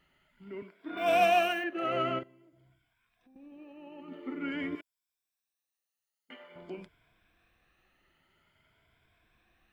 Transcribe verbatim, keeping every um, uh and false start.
Nun Freude und bring und